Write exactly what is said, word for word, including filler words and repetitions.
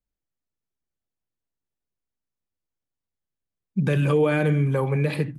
ده اللي هو يعني لو من ناحيه